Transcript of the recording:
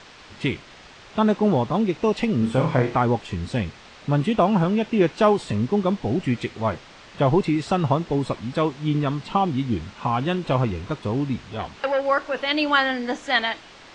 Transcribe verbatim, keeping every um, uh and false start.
知，但係共和黨亦都稱唔上係大獲全勝。民主黨響一啲嘅州成功咁保住席位，就好似新罕布什爾州現任參議員夏恩就係贏得咗連任。